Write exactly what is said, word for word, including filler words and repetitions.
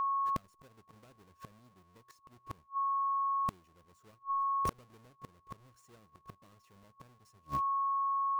un sport de combat de la famille des l'ex-piétons. Et je le reçois probablement pour la première séance de préparation mentale de sa vie.